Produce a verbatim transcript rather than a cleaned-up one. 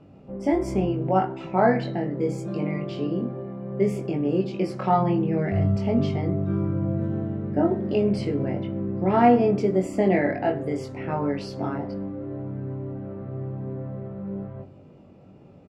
Sensing what part of this energy, this image, is calling your attention, go into it, right into the center of this power spot.